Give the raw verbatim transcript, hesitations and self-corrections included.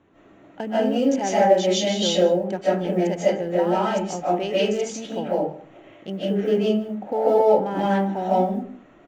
A new television show documented the lives of various people, including Koh Man Hong,